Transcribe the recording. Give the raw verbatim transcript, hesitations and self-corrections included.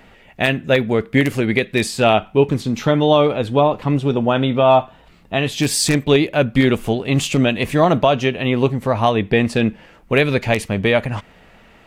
and they work beautifully. We get this uh, Wilkinson tremolo as well. It comes with a whammy bar, and it's just simply a beautiful instrument. If you're on a budget and you're looking for a Harley Benton, whatever the case may be, I can